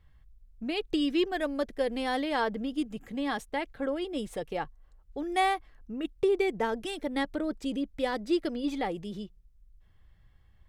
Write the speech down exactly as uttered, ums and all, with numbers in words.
में टीवी मरम्मत करने आह्‌ले आदमी गी दिक्खने आस्तै खड़ोई नेईं सकेआ। उ'न्नै मिट्टी दे दागें कन्नै भरोची दी प्याजी कमीज लाई दी ही।